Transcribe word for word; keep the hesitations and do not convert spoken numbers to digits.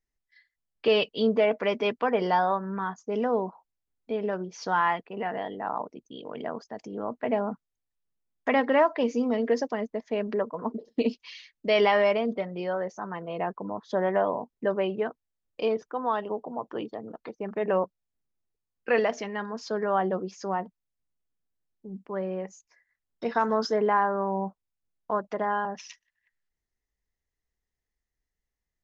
que interpreté por el lado más de lo, de lo visual, que lo, de lo auditivo y lo gustativo, pero, pero creo que sí, ¿no? Incluso con este ejemplo, como que del haber entendido de esa manera, como solo lo, lo bello, es como algo como tú dices, ¿no? Que siempre lo relacionamos solo a lo visual, y pues dejamos de lado otras